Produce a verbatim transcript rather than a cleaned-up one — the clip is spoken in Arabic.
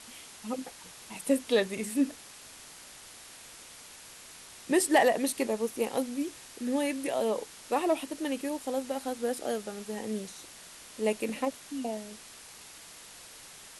هو احساس لذيذ. مش لا لا مش كده، بص يعني قصدي ان هو يبدي اه بصراحه لو حطيت مانيكير وخلاص بقى خلاص بلاش قرف بقى ما تزهقنيش. لكن حاسه